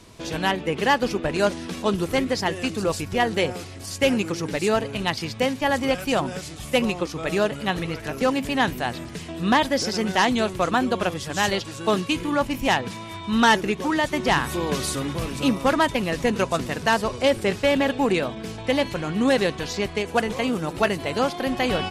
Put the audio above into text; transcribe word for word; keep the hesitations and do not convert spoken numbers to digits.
Profesional de grado superior conducentes al título oficial de técnico superior en asistencia a la dirección, técnico superior en administración y finanzas. Más de sesenta años formando profesionales con título oficial. Matricúlate ya. Infórmate en el Centro Concertado F P Mercurio. Teléfono nueve ocho siete, cuarenta y uno, cuarenta y dos, treinta y ocho.